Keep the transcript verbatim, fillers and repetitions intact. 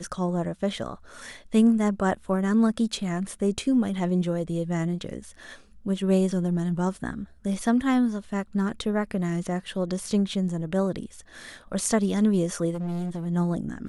is called artificial, thinking that but for an unlucky chance, they too might have enjoyed the advantages which raise other men above them. They sometimes affect not to recognize actual distinctions and abilities, or study enviously the means of annulling them.